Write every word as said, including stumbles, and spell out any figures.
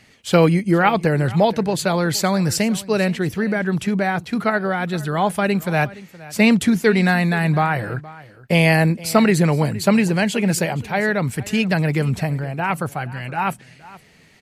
So you, you're so out there, and there's multiple sellers selling the same split entry, three bedroom, two bath, two car garages. They're all fighting for that same two thirty-nine nine buyer. And somebody's going to win. Somebody's eventually going to say, I'm tired, I'm fatigued, I'm going to give them ten grand off or five grand off.